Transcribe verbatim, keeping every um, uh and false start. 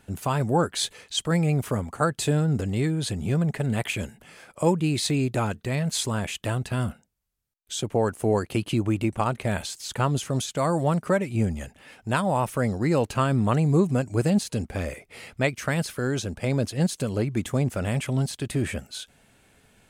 and five works springing from cartoon, the news, and human connection. odc.dance slash downtown. Support for K Q E D podcasts comes from Star One Credit Union, now offering real-time money movement with Instant Pay. Make transfers and payments instantly between financial institutions.